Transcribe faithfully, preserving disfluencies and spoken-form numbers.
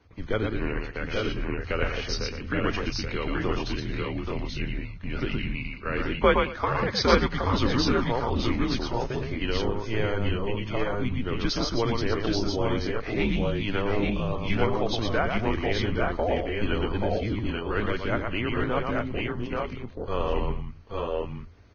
You've got to do it. You've got to do it. You've got to access it. You're pretty much good to go with almost good to go with almost any, you know, that you need, right? But, but context study becomes a really small, a really small thing, you know, and, you know, and you talk, you know, just this one example, just this one example, hey, you know, you want to call something back, you want to call something back, you know, and then you, you know, right, like that may or may not, that may or may not be important. Um, um,